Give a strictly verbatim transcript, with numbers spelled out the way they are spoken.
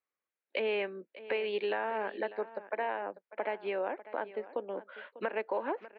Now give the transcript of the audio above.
em, pedir la, la torta para, para llevar antes cuando me recojas.